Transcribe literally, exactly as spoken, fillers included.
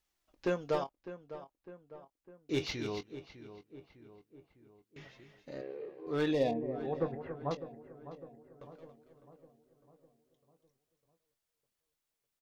Yaptığımda etiyor, etiyor, etiyor, etiyor. Ee, öyle yani. O da bir çıkmaz.